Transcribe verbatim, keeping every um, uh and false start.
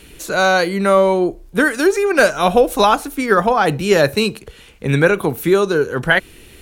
Uh, you know, there there's even a, a whole philosophy or a whole idea, I think, in the medical field or, or practice